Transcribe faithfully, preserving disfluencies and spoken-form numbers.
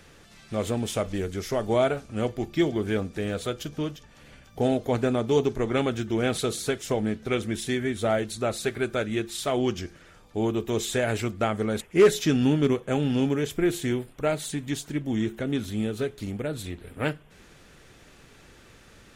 Nós vamos saber disso agora, né, o porquê o governo tem essa atitude, com o coordenador do Programa de Doenças Sexualmente Transmissíveis, AIDS, da Secretaria de Saúde, o doutor Sérgio Dávila. Este número é um número expressivo para se distribuir camisinhas aqui em Brasília, não é?